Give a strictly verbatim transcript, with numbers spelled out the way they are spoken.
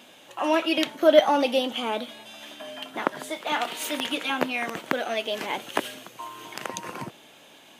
I want you to put it on the gamepad. Now sit down, sit, get down here and put it on the gamepad.